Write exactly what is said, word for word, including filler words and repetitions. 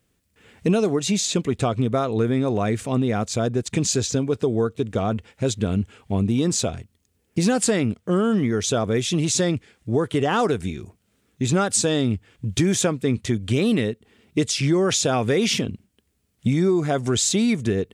In other words, he's simply talking about living a life on the outside that's consistent with the work that God has done on the inside. He's not saying earn your salvation. He's saying work it out of you. He's not saying do something to gain it. It's your salvation. You have received it